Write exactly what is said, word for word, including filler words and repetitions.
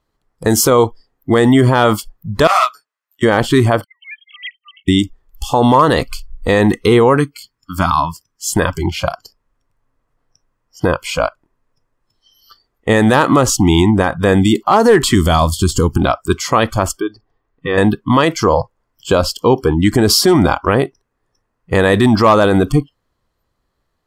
And so when you have dub, you actually have the pulmonic and aortic valve snapping shut. Snap shut. And that must mean that then the other two valves just opened up. The tricuspid and mitral just opened. You can assume that, right? And I didn't draw that in the picture.